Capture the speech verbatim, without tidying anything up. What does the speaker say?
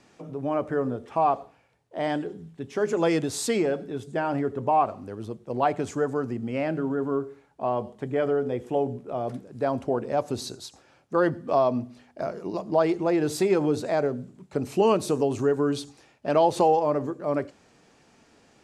the one up here on the top, and the church of Laodicea is down here at the bottom. There was a, the Lycus River, the Meander River uh, together, and they flowed um, down toward Ephesus. Very um, uh, La- Laodicea was at a confluence of those rivers, and also on a, on a